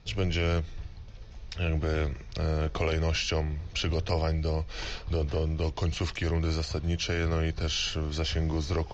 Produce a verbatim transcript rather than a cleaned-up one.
będzie jakby kolejnością przygotowań do, do, do, do końcówki rundy zasadniczej, no i też w zasięgu wzroku